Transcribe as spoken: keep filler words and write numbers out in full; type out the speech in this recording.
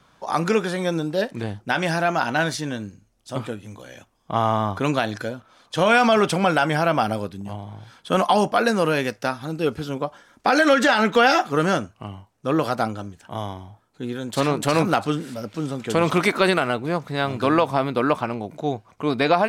안 그렇게 생겼는데 네. 남이 하라면 안 하시는 성격인 거예요. 아. 그런 거 아닐까요? 저야말로 정말 남이 하라면 안 하거든요. 아. 저는 아우 빨래 널어야겠다 하는데 옆에서 누가 빨래 널지 않을 거야? 그러면 아. 널러 가다 안 갑니다. 아. 이런 저는 참, 저는 참 나쁜 나쁜 성격. 저는 그렇게까지는 안 하고요. 그냥 음. 널러 가면 널러 가는 거고 그리고 내가 할